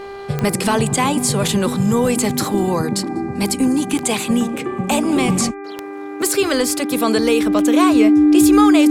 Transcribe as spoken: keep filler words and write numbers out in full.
Met kwaliteit zoals je nog nooit hebt gehoord. Met unieke techniek en met... misschien wel een stukje van de lege batterijen die Simone heeft